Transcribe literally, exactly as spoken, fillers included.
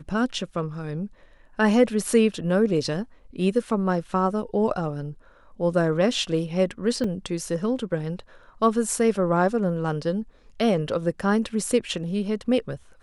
departure from home, I had received no letter, either from my father or Owen, although Rashleigh had written to Sir Hildebrand of his safe arrival in London, and of the kind reception he had met with